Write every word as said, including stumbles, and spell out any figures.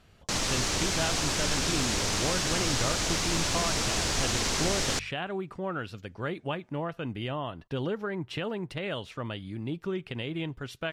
Since two thousand seventeen, the award-winning Dark Poutine podcast has explored the shadowy corners of the Great White North and beyond, delivering chilling tales from a uniquely Canadian perspective.